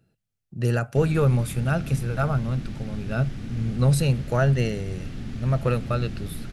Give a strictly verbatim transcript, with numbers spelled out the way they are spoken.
del apoyo emocional que se daban, ¿no? En tu comunidad. No sé en cuál de, no me acuerdo en cuál de tus